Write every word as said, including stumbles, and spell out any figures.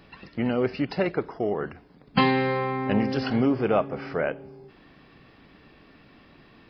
You know, if you take a chord and you just move it up a fret,